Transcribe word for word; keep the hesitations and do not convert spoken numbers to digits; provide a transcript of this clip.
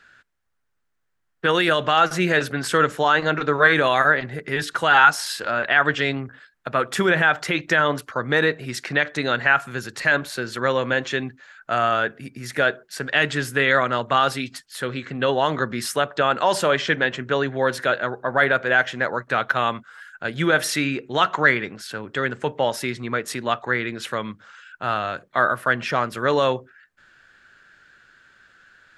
Billy Albazi has been sort of flying under the radar in his class, uh, averaging about two and a half takedowns per minute. He's connecting on half of his attempts, as Zerillo mentioned. Uh, he's got some edges there on Albazi, t- so he can no longer be slept on. Also, I should mention, Billy Ward's got a, a write-up at action network dot com, uh, U F C luck ratings. So during the football season, you might see luck ratings from uh, our, our friend Sean Zerillo.